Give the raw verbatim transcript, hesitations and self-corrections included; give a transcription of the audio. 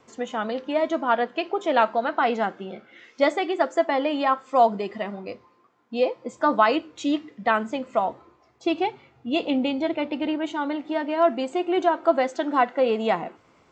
इसमें शामिल किया है जो भारत के कुछ इलाकों में पाई जाती हैं। जैसे कि सबसे पहले ये आप फ्रॉग देख रहे होंगे, ये इसका वाइट चीक डांसिंग फ्रॉग, ठीक है, ये इंडेंजर कैटेगरी में शामिल किया गया है। और बेसिकली जो आपका वेस्टर्न घाट का एरिया है